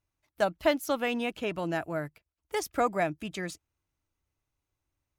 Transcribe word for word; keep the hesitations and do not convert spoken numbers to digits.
The Pennsylvania Cable Network. This program features